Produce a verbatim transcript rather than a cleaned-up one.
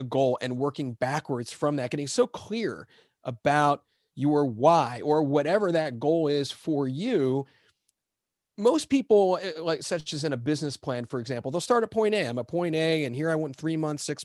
a goal and working backwards from that, getting so clear about your why or whatever that goal is for you. Most people, like such as in a business plan, for example, they'll start at point A. I'm at point A, and here I went three months, six